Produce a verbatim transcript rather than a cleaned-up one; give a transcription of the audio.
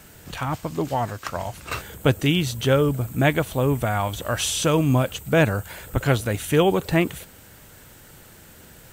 top of the water trough. But these Jobe MegaFlow valves are so much better because they fill the tank